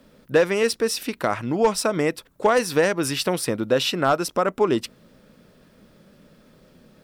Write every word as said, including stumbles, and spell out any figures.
devem especificar no orçamento quais verbas estão sendo destinadas para política